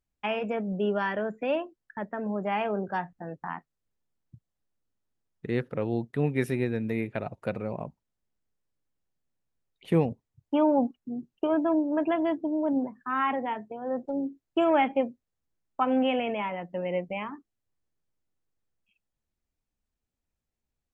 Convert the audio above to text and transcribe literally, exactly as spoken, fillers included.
आए जब दीवारों से, खत्म हो जाए उनका संसार। हे प्रभु, क्यों किसी की जिंदगी खराब कर रहे हो आप? क्यों? क्यों? क्यों तुम, मतलब जब तुम हार जाते हो तो तुम क्यों ऐसे पंगे लेने आ जाते हो मेरे से, हाँ?